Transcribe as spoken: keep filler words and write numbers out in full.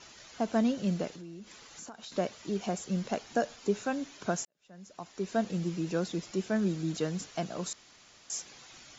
happening in that way, such that it has impacted different perceptions of different individuals with different religions and also